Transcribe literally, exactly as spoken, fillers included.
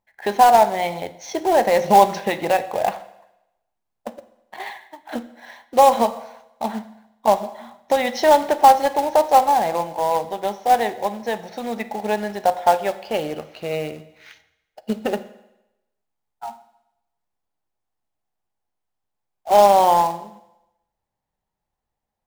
그 사람의 치부에 대해서 먼저 얘기를 할 거야. 너, 어, 어, 너 유치원 때 바지에 똥 쌌잖아, 이런 거. 너 몇 살에 언제 무슨 옷 입고 그랬는지 나 다 기억해, 이렇게. 어,